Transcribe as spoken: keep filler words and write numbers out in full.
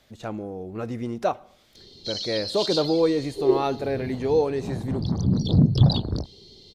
diciamo, una divinità, perché so che da voi esistono altre religioni, si sviluppano...